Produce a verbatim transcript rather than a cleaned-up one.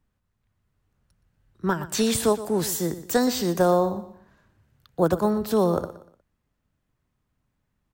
马姬说故事，真实的哦。我的工作